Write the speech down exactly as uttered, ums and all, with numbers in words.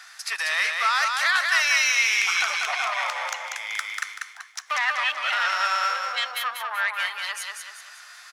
Today by Kathy. Kathy, in from Oregon.